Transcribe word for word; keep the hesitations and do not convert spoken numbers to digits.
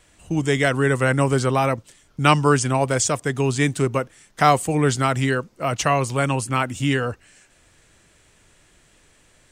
who they got rid of. And I know there's a lot of numbers and all that stuff that goes into it, but Kyle Fuller's not here. Uh, Charles Leno's not here.